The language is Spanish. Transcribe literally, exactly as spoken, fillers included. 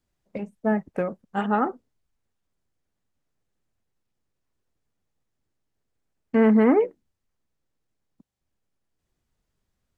Exacto. Ajá. Ujú.